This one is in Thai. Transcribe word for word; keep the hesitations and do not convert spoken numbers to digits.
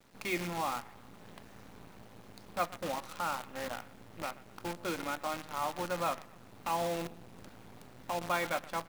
กินว่ะแบบหัวขาดเลยอ่ะแบบกูตื่นมาตอนเช้ากูจะแบบเอาเอาใบแบบชา